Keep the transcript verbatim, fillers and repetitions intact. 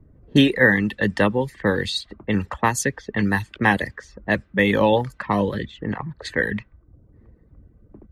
He earned a double first in Classics and Mathematics at Balliol College in Oxford.